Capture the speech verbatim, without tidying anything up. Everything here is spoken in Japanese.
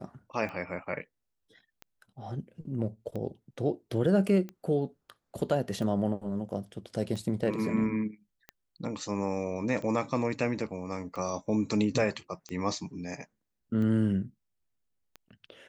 はいはいはいはい。あ、もうこう、ど、どれだけこう、答えてしまうものなのか、ちょっと体験してみたうーいですよね。ん。なんかそのね、お腹の痛みとかもなんか本当に痛いとかって言いますもんね。うん。